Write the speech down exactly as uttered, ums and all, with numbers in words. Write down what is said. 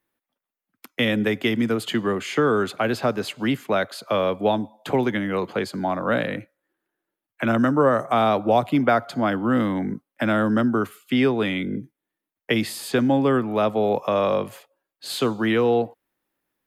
and they gave me those two brochures, I just had this reflex of, well, I'm totally going to go to a place in Monterey. And I remember uh, walking back to my room, and I remember feeling a similar level of surreal